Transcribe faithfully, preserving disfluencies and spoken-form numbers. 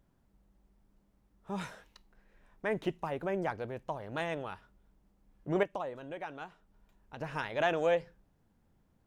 แม่งคิดไปก็แม่งอยากจะไปต่อยแม่งว่ะมึงไปต่อยมันด้วยกันมะอาจจะหายก็ได้นะเว้ย